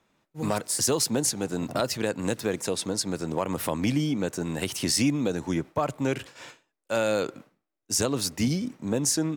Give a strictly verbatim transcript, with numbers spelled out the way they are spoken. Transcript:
Maar zelfs mensen met een uitgebreid netwerk, zelfs mensen met een warme familie, met een hecht gezin, met een goede partner, uh, zelfs die mensen